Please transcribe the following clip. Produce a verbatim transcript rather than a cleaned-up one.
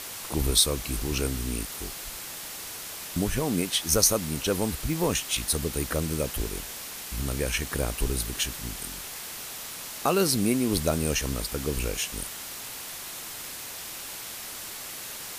kilku wysokich urzędników. Musiał mieć zasadnicze wątpliwości co do tej kandydatury, w nawiasie kreatury z wykrzyknikiem. Ale zmienił zdanie osiemnastego września.